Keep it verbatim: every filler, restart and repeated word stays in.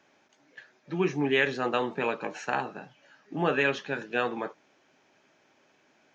Duas mulheres andando pela calçada, uma delas carregando uma